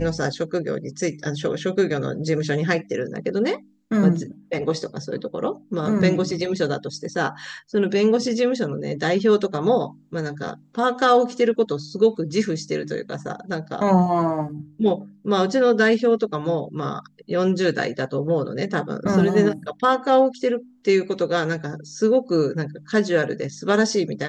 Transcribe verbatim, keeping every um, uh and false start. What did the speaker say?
のさ、職業について、あの、職業の事務所に入ってるんだけどね。まあ、弁護士とかそういうところ。まあ、弁護士事務所だとしてさ、その弁護士事務所のね、代表とかも、まあなんか、パーカーを着てることをすごく自負してるというかさ、なんか、もう、まあうちの代表とかも、まあよんじゅう代だと思うのね、多分。それでなんか、パーカーを着てるっていうことが、なんか、すごく、なんかカジュアルで素晴らしいみたいな。